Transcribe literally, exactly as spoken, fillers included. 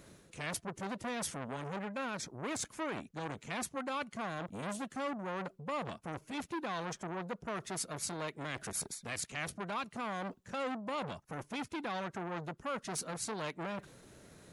Casper to the test for one hundred nights, risk-free. Go to Casper dot com, use the code word BUBBA for fifty dollars toward the purchase of select mattresses. That's Casper dot com, code BUBBA for fifty dollars toward the purchase of select mattresses.